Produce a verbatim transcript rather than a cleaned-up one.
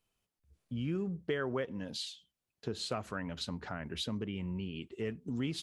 you bear witness to suffering of some kind or somebody in need. It re-